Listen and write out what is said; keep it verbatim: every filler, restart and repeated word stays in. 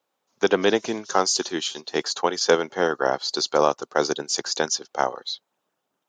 The Dominican Constitution takes twenty-seven paragraphs to spell out the president's extensive powers.